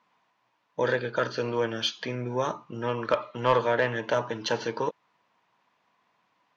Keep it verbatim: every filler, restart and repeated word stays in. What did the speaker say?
Horrek ekartzen duen astindua, nor garen eta pentsatzeko.